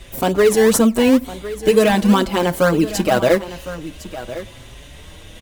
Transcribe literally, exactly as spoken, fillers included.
fundraiser or something. They go down to Montana for a week together.